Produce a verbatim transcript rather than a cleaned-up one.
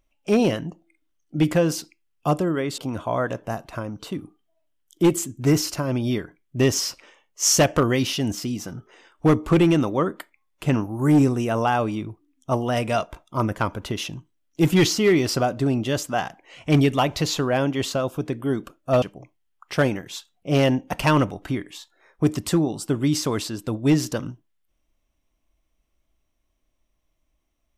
And because other races are working hard at that time too. It's this time of year, this separation season, where putting in the work can really allow you a leg up on the competition. If you're serious about doing just that, and you'd like to surround yourself with a group of trainers and accountable peers, with the tools, the resources, the wisdom,